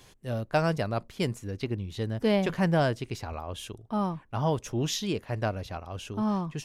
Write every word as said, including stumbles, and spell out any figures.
呃，刚刚讲到骗子的这个女生呢，对，就看到了这个小老鼠，哦，然后厨师也看到了小老鼠，哦，就